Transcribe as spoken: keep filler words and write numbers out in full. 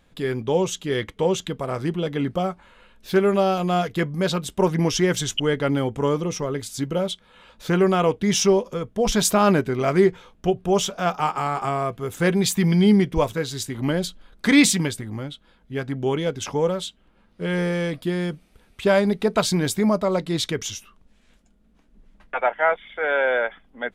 και εντός και εκτός και παραδίπλα κλπ. Θέλω να, να, και μέσα από τις προδημοσιεύσεις που έκανε ο πρόεδρος, ο Αλέξης Τσίπρας, θέλω να ρωτήσω ε, πώς αισθάνεται, δηλαδή πώς α, α, α, φέρνει στη μνήμη του αυτές τις στιγμές, κρίσιμες στιγμές για την πορεία της χώρας ε, και ποια είναι και τα συναισθήματα αλλά και οι σκέψεις του. Καταρχάς, ε, με